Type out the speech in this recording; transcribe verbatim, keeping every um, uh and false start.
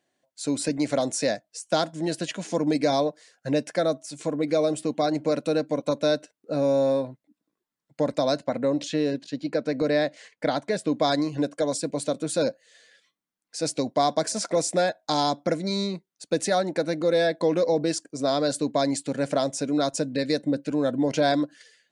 sousední Francie. Start v městečku Formigal, hnedka nad Formigalem stoupání Puerto de Portalet, uh, Portalet, pardon, tři, třetí kategorie, krátké stoupání, hnedka vlastně po startu se, se stoupá, pak se sklesne a první speciální kategorie Col de Aubisque, známé stoupání z Tour de France, sedmnáct set devět metrů nad mořem,